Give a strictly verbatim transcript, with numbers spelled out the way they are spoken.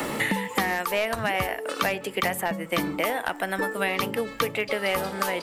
വേഗം വഴറ്റിക്കിട്ടാൻ സാധ്യതയുണ്ട്. അപ്പം നമുക്ക് വേണമെങ്കിൽ ഉപ്പിട്ടിട്ട് വേഗം ഒന്ന്